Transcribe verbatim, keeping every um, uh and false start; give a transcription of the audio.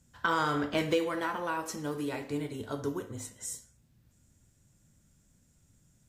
Um, and they were not allowed to know the identity of the witnesses.